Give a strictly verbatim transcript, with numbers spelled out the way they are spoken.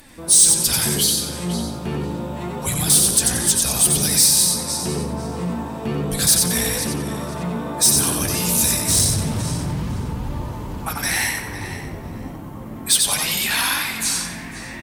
Sometimes we must return to those places because a man is not what he thinks. A man is what he hides.